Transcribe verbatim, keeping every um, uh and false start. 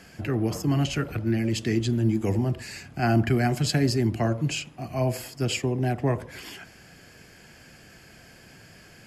with the Minister at an early stage in the new government um, to emphasise the importance of this road network.